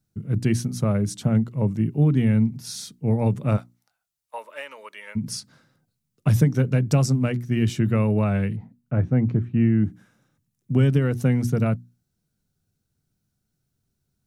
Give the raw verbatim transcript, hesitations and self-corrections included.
a decent sized chunk of the audience or of a of an audience, I think that that doesn't make the issue go away. I think if you, where there are things that are